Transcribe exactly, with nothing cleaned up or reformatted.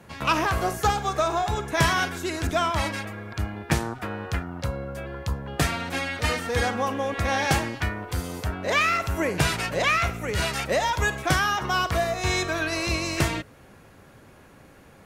I have to suffer the whole time she's gone. Let me say that one more time. Every, every, every time my baby